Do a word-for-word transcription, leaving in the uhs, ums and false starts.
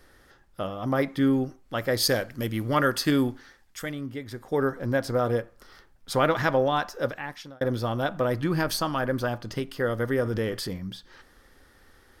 Uh, I might do, like I said, maybe one or two training gigs a quarter, and that's about it. So I don't have a lot of action items on that, but I do have some items I have to take care of every other day, it seems.